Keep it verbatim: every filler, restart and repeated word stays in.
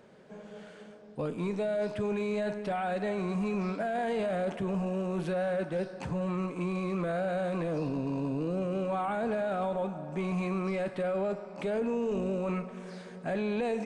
وإذا تليت عليهم آياته زادتهم إيمانا وعلى ربهم يتوكلون.